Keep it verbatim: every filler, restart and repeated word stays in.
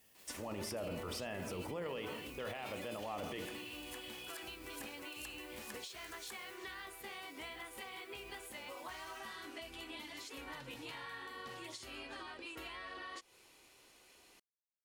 twenty-seven percent. So clearly there haven't been a lot of big